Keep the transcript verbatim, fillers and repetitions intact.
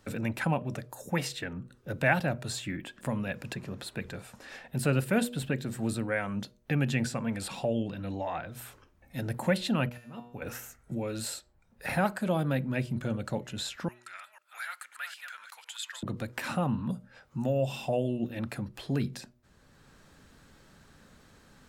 and then come up with a question about our pursuit from that particular perspective. And so the first perspective was around imaging something as whole and alive. And the question I came up with was, how could I make making permaculture stronger? Or how could making permaculture stronger become more whole and complete?